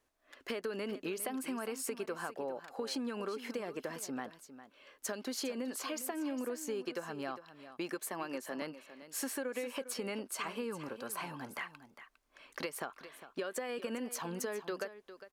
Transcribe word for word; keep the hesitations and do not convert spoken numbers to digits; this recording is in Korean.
배도는 일상생활에 쓰기도 하고 호신용으로 휴대하기도 하지만 전투 시에는 살상용으로 쓰이기도 하며 위급 상황에서는 스스로를 해치는 자해용으로도 사용한다. 그래서 여자에게는 정절도가